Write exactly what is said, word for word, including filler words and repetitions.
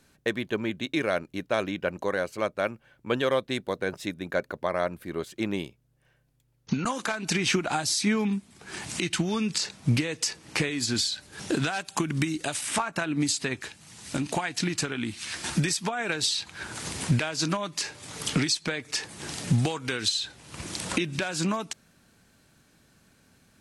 Epidemi di Iran, Italia, dan Korea Selatan menyoroti potensi tingkat keparahan virus ini. No country should assume it won't get cases. That could be a fatal mistake, and quite literally. This virus does not respect borders. It does not